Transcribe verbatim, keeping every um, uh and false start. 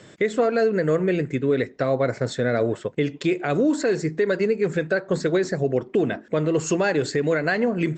Eso habla de una enorme lentitud del Estado para sancionar abusos. El que abusa del sistema tiene que enfrentar consecuencias oportunas. Cuando los sumarios se demoran años, le